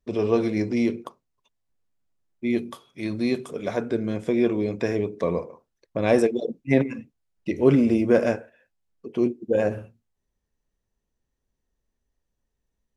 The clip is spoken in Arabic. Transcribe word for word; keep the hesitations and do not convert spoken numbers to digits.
صدر الراجل يضيق يضيق يضيق لحد ما ينفجر وينتهي بالطلاق. فأنا عايزك بقى من هنا تقول لي بقى، تقول لي بقى